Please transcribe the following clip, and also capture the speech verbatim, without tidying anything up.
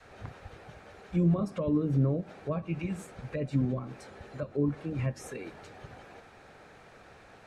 "You must always know what it is that you want," the old king had said.